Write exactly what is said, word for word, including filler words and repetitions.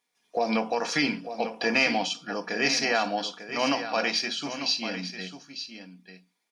Cuando por fin obtenemos lo que deseamos, no nos parece suficiente.